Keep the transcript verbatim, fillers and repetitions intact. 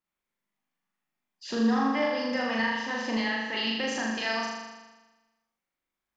Su nombre rinde homenaje al general Felipe Santiago